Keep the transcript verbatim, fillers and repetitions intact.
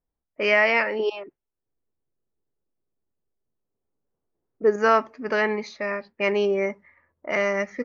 هي يعني بالظبط بتغني الشعر يعني. آه، في